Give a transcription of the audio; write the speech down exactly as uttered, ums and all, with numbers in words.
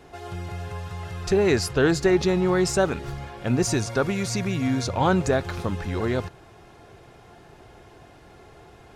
Today is Thursday, January seventh, and this is W C B U's On Deck from Peoria.